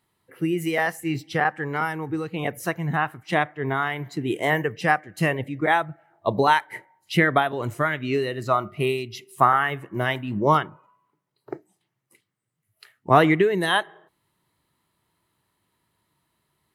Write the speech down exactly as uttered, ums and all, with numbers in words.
Ecclesiastes chapter nine. We'll be looking at the second half of chapter nine to the end of chapter ten. If you grab a black chair Bible in front of you, that is on page five ninety-one. While you're doing that,